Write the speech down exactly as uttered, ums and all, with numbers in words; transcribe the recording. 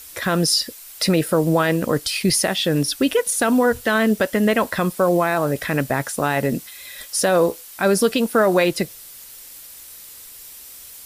comes to me for one or two sessions, we get some work done, but then they don't come for a while and they kind of backslide. And so I was looking for a way to